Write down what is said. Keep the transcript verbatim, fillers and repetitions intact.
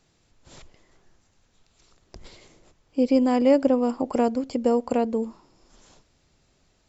ирина аллегрова украду тебя украду